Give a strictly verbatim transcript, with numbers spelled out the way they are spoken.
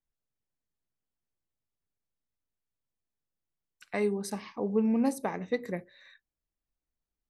ايوه صح. وبالمناسبة على فكرة،